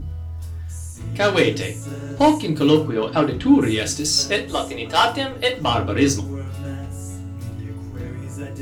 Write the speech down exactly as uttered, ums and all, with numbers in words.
Cavete. Hoc in colloquio audituri estis, et latinitatem et barbarismo.